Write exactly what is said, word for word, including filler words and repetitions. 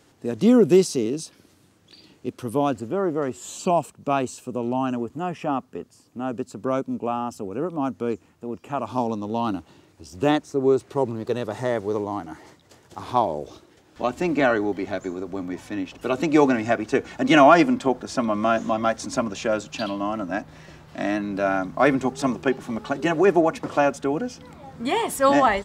The idea of this is it provides a very, very soft base for the liner with no sharp bits, no bits of broken glass or whatever it might be that would cut a hole in the liner. Because that's the worst problem you can ever have with a liner, a hole. Well, I think Gary will be happy with it when we're finished, but I think you're going to be happy too. And you know, I even talked to some of my, my mates in some of the shows at Channel nine and that, and um, I even talked to some of the people from McLeod. Do you ever watch McLeod's Daughters? Yes, always.